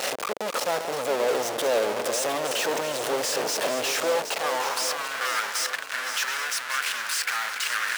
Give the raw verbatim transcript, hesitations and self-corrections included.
The Clapham Villa is gay with the sound of children's voices and the shrill cows. Joyous barking of Skye Terrier.